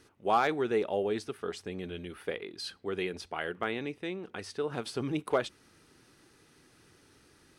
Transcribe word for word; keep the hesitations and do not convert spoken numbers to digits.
Why were they always the first thing in a new phase? Were they inspired by anything? I still have so many questions.